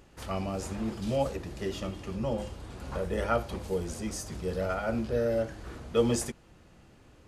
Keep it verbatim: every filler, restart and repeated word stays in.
Farmers need more education to know that they have to coexist together, and uh, domestic